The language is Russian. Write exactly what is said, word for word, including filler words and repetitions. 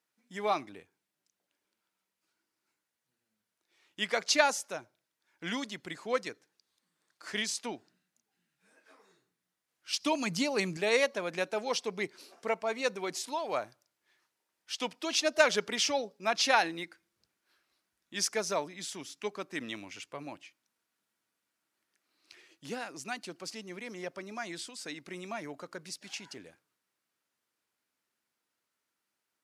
Евангелие. И как часто люди приходят к Христу. Что мы делаем для этого, для того, чтобы проповедовать Слово, чтобы точно так же пришел начальник и сказал: Иисус, только ты мне можешь помочь. Я, знаете, вот в последнее время я понимаю Иисуса и принимаю его как обеспечителя.